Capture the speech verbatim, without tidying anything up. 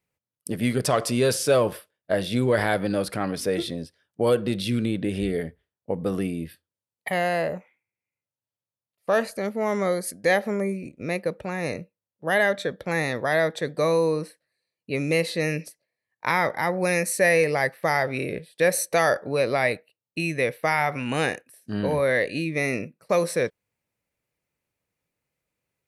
If you could talk to yourself as you were having those conversations, what did you need to hear or believe? Uh, first and foremost, definitely make a plan. Write out your plan. Write out your goals, your missions. I, I wouldn't say like five years. Just start with like either five months mm. or even closer.